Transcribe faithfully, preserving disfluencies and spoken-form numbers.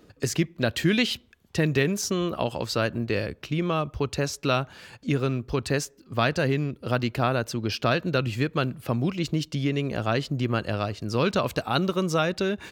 Es gibt natürlich Tendenzen, auch auf Seiten der Klimaprotestler, ihren Protest weiterhin radikaler zu gestalten. Dadurch wird man vermutlich nicht diejenigen erreichen, die man erreichen sollte. Auf der anderen Seite